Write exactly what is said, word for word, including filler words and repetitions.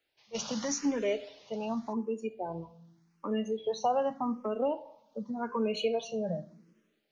Vestit de senyoret, tenia un poc de gitano. On es disfressava de fanfarró, tots en reconeixien el senyoret.